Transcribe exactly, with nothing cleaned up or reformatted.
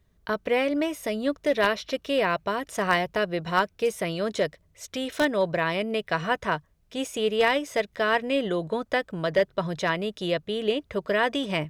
अप्रैल में संयुक्त राष्ट्र के आपात सहायता विभाग के संयोजक, स्टीफ़न ओ ब्रायन ने कहा था, कि सीरियाई सरकार ने लोगों तक मदद पहुंचाने की अपीलें ठुकरा दी हैं.